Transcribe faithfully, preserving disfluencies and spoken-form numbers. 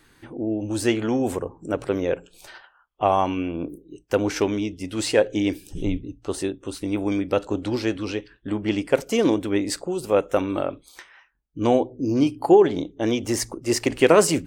у музей Лувр, например. Um, тому що мій дідуся і, і після, після нього мій батько дуже-дуже любили картину, дуже іскусство. Там, ну, ніколи, вони декілька разів